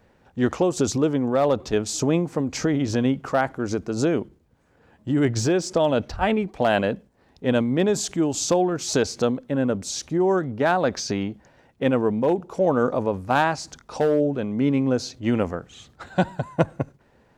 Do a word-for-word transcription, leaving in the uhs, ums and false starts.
Your closest living relatives swing from trees and eat crackers at the zoo. You exist on a tiny planet in a minuscule solar system in an obscure galaxy in a remote corner of a vast, cold, and meaningless universe.